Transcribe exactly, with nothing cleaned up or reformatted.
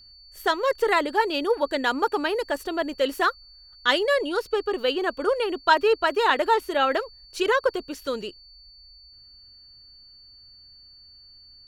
సంవత్సరాలుగా నేను ఒక నమ్మకమైన కస్టమర్ని తెలుసా! అయినా న్యూస్ పేపర్ వెయ్యనప్పుడు నేను పదే పదే అడగాల్సి రావడం చిరాకు తెప్పిస్తోంది.